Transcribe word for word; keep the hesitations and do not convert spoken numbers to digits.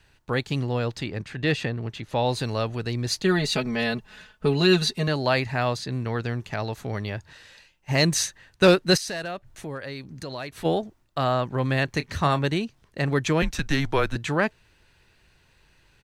breaking loyalty and tradition when she falls in love with a mysterious young man who lives in a lighthouse in Northern California. Hence the the setup for a delightful uh, romantic comedy. And we're joined today by the director